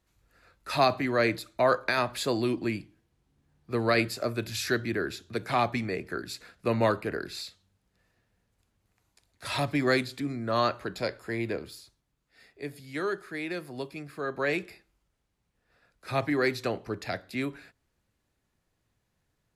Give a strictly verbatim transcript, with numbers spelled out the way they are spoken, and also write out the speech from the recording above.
Copyrights are absolutely the rights of the distributors, the copy makers, the marketers. Copyrights do not protect creatives. If you're a creative looking for a break, copyrights don't protect you.